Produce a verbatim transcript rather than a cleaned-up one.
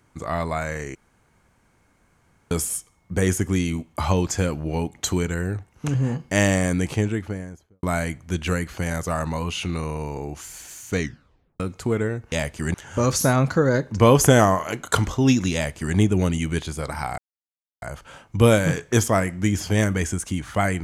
are like just basically Hotep woke Twitter. Mm-hmm. And the Kendrick fans feel like the Drake fans are emotional fake Twitter. Accurate. Both sound correct. Both sound completely accurate. Neither one of you bitches at a hive. But it's like these fan bases keep fighting.